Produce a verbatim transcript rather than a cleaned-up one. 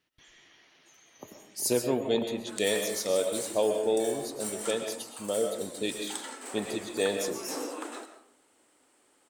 Several vintage dance societies hold balls and events to promote and teach vintage dances.